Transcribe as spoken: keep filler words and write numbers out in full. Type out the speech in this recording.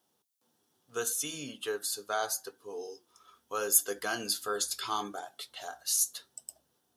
The Siege of Sevastopol was the gun's first combat test.